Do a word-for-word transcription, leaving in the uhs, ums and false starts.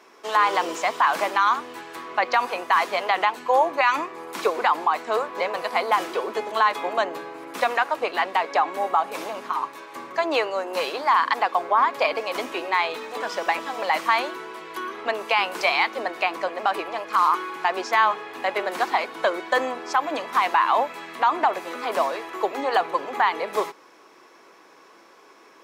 Tương lai là mình sẽ tạo ra nó. Và trong hiện tại thì anh Đào đang cố gắng chủ động mọi thứ để mình có thể làm chủ từ tương lai của mình. Trong đó có việc là anh Đào chọn mua bảo hiểm nhân thọ. Có nhiều người nghĩ là anh Đào còn quá trẻ để nghĩ đến chuyện này, nhưng thật sự bản thân mình lại thấy mình càng trẻ thì mình càng cần đến bảo hiểm nhân thọ. Tại vì sao? Tại vì mình có thể tự tin sống với những hoài bão, đón đầu được những thay đổi, cũng như là vững vàng để vượt